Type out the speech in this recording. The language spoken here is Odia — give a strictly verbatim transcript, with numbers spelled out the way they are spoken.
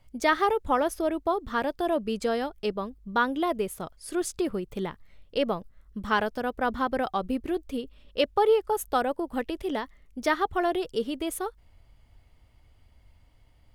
ଯାହାର ଫଳସ୍ୱରୂପ ଭାରତର ବିଜୟ ଏବଂ ବାଂଲାଦେଶ ସୃଷ୍ଟି ହୋଇଥିଲା ଏବଂ ଭାରତର ପ୍ରଭାବର ଅଭିବୃଦ୍ଧି ଏପରି ଏକ ସ୍ତରକୁ ଘଟିଥିଲା, ଯାହା ଫଳରେ ଏହି ଦେଶ